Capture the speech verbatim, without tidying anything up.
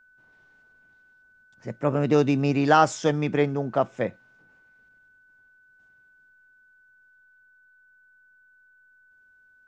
Se proprio mi devo dire mi rilasso e mi prendo un caffè.